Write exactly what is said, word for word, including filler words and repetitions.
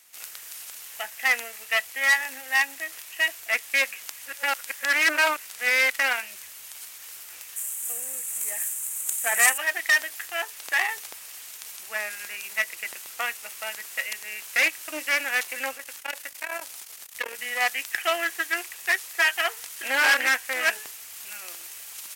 Pastajmy bogatyren landet, jak rymał wytąd. Udia. Sarawa da kada kosta. Well, you had to get the card before the date comes in, or you know get the card to tell. So did I close the door to that? No, nothing.